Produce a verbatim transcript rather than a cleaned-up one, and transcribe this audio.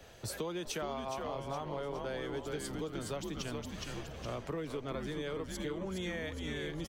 stoljeća, a znamo evo da je već deset godina zaštićen proizvod na razini Europske unije i